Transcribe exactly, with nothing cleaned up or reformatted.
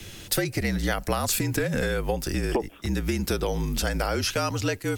twee keer in het jaar plaatsvindt. Hè? Uh, want uh, in de winter dan zijn de huiskamers lekker